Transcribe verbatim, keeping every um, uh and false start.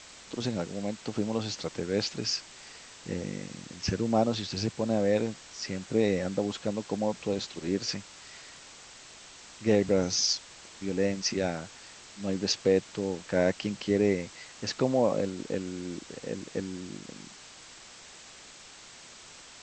nosotros en algún momento fuimos los extraterrestres. Eh, el ser humano, si usted se pone a ver, siempre anda buscando cómo autodestruirse. Guerras, violencia, no hay respeto, cada quien quiere, es como el, el, el, el